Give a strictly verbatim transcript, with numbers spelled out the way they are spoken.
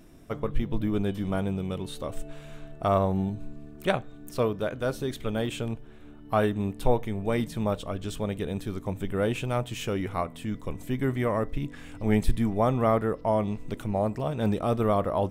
like what people do when they do man in the middle stuff. Um, yeah, so that, that's the explanation. I'm talking way too much. I just want to get into the configuration now to show you how to configure V R R P. I'm going to do one router on the command line, and the other router I'll